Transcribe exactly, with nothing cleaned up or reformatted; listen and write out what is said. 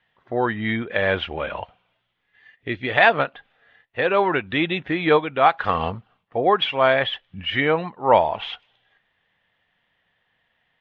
for you as well. If you haven't, head over to ddpyoga.com forward slash Jim Ross